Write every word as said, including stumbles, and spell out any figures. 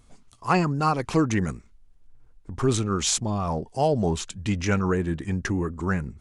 I am not a clergyman." The prisoner's smile almost degenerated into a grin.